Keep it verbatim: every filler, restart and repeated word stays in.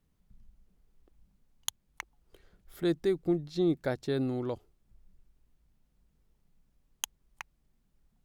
Flete ku ji kacɛ nu lɔ.